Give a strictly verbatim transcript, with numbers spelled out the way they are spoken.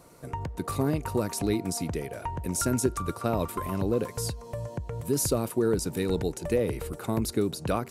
The client collects latency data and sends it to the cloud for analytics. This software is available today for CommScope's Doc